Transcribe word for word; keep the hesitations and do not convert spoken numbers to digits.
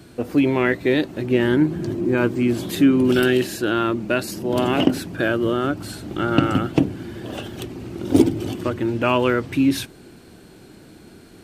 The flea market again. You got these two nice uh, best locks, padlocks. Uh, fucking dollar a piece.